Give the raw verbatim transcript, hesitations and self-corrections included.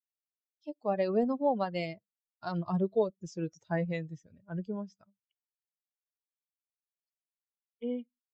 結構あれ上の方まで、あの、歩こうってすると大変ですよね。歩きました？え、